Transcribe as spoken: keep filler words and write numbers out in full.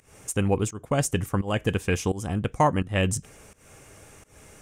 than what was requested from elected officials and department heads.